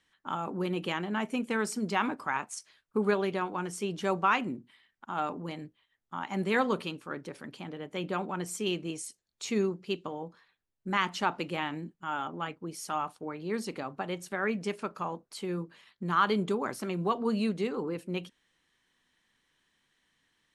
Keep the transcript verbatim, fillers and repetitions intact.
uh, win again. And I think there are some Democrats who really don't want to see Joe Biden uh, win. Uh, and they're looking for a different candidate. They don't want to see these two people match up again uh, like we saw four years ago. But it's very difficult to not endorse. I mean, what will you do if Nikki